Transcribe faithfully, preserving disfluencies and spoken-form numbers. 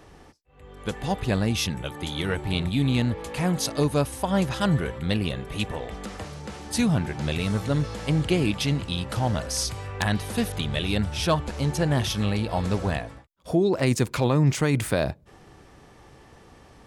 The population of the European Union counts over five hundred million people. two hundred million of them engage in e-commerce, and fifty million shop internationally on the web. Hall eight of Cologne Trade Fair.